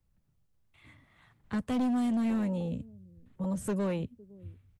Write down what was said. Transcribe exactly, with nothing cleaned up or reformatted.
当たり前のようにものすごい